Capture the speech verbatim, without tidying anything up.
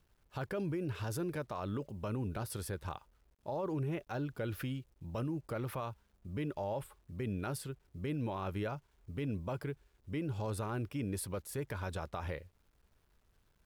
حکم بن حزن کا تعلق بنو نصر سے تھا اور انہیں الکلفی بنو کلفہ بن عوف بن نصر بن معاویہ بن بکر بن ہوزان کی نسبت سے کہا جاتا ہے۔